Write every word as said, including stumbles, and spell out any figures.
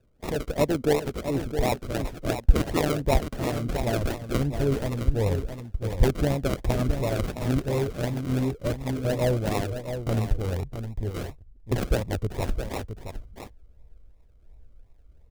Check the other great exclusive podcasts at patreon.com slash gameplay unemployed. Patreon.com slash G-A-M-U-F-U-L-L-Y unemployed. Unemployed. It's that like a